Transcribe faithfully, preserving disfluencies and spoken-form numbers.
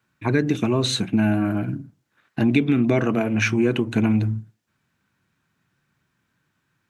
الحاجات دي خلاص احنا هنجيب من بره بقى المشويات والكلام ده.